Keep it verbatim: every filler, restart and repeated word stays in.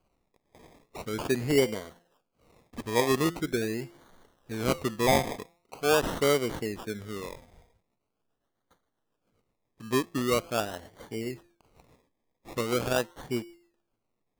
So it's in here now. So what we do today is we have to blast four services in here. Boot U F I, see? So we have to